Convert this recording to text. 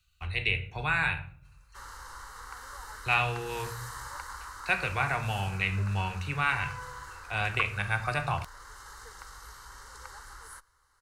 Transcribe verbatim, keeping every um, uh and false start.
ให้เด็กเพราะว่าเราถ้าเกิดว่าเรามองในมุมมองที่ว่าเด็กนะครับเขาจะตอบ